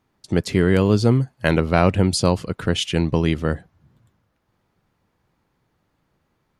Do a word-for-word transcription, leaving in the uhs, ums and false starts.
materialism and avowed himself a Christian believer.